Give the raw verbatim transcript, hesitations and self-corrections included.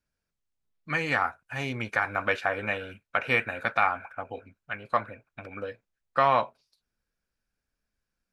ไม่อยากให้มีการนำไปใช้ในประเทศไหนก็ตามครับผมอันนี้ความเห็นของผมเลยก็